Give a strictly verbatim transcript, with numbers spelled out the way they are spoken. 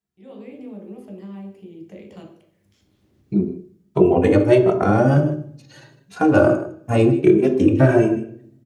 Ý được ấy, nhưng mà đúng là phần hai thì tệ thật. Ừm, phần một thì em thấy vở khá là hay, kiểu cách diễn khá hay.